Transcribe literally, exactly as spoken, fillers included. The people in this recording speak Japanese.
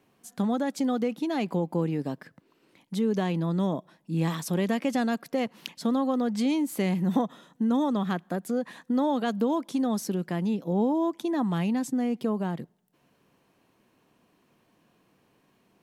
友達のできない高校留学。じゅう代の脳、いやそれだけじゃなくてその後の人生の脳の発達、脳がどう機能するかに大きなマイナスの影響がある。